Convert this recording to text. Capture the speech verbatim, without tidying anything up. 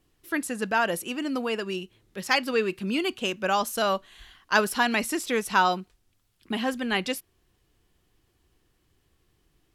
differences about us, even in the way that we, besides the way we communicate, but also I was telling my sisters how my husband and I just